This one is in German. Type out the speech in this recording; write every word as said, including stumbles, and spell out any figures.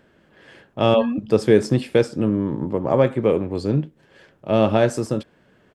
Ähm, Mhm. dass wir jetzt nicht fest in einem, beim Arbeitgeber irgendwo sind, äh, heißt es natürlich.